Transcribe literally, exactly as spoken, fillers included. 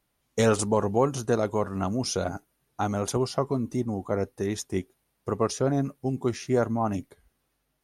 Els borbolls de la cornamusa, amb el seu so continu característic, proporcionen un coixí harmònic.